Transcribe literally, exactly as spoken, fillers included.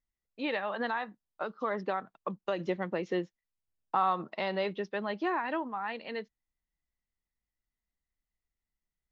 you know, and then I've of course gone uh, like different places. Um, and they've just been like, yeah, I don't mind. And it's